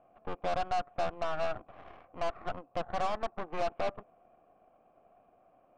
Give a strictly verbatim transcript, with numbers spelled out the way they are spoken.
που τώρα να, να, να, το χρόνο που διαθέτουν